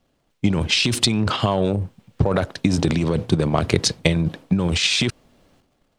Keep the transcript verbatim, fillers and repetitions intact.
you know, shifting how product is delivered to the market, and you know, shift